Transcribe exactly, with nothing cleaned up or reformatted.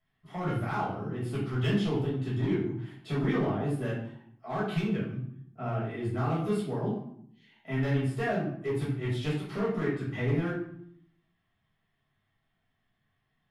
part of valor. It's the prudential thing to do to realize that our kingdom uh, is not of this world, and that instead it's a, it's just appropriate to pay their